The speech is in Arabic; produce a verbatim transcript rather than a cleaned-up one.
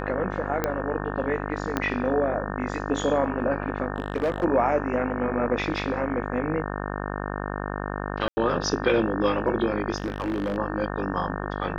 كمان في حاجة، أنا برضو طبيعة جسمي مش اللي هو بيزيد بسرعة من الأكل، فكنت باكل وعادي يعني ما, ما بشيلش الهم، فاهمني؟ هو نفس الكلام والله، انا برضو يعني جسمي الحمد لله مهما اكل ما بتخن.